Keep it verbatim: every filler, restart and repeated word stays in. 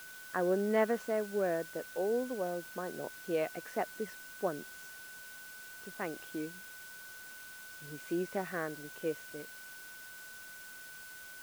I will never say a word that all the world might not hear, except this once, to thank you. And he seized her hand and kissed it.